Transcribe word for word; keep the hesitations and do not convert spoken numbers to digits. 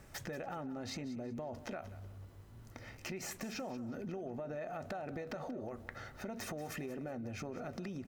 efter Anna Kinberg Batra. Kristersson lovade att arbeta hårt för att få fler människor att lita